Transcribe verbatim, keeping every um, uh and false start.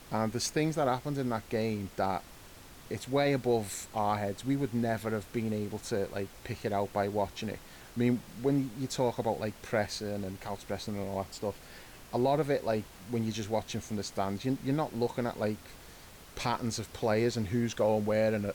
And there's things that happened in that game that it's way above our heads. We would never have been able to like pick it out by watching it. I mean, when you talk about like pressing and couch pressing and all that stuff, a lot of it, like when you're just watching from the stands, you're not looking at like patterns of players and who's going where and